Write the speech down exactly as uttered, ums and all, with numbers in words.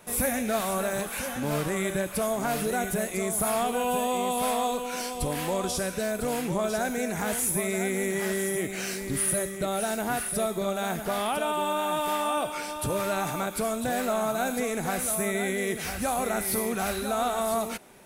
سندار مرید تو حضرت عیسی و تو مرشد روح الامین هستی. دوست دارن حتی گنهکارا، تو رحمت للعالمین هستی یا رسول الله.